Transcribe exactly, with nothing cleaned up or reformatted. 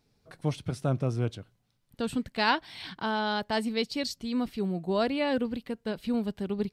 Какво ще представим тази вечер? Точно така. А, тази вечер ще има филмогория, рубриката, филмовата рубрика